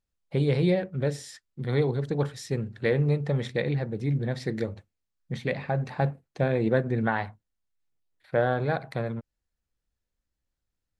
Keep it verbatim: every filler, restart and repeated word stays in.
هي هي بس وهي وهي بتكبر في السن، لأن أنت مش لاقي لها بديل بنفس الجودة، مش لاقي حد حتى يبدل معاه. فلا كان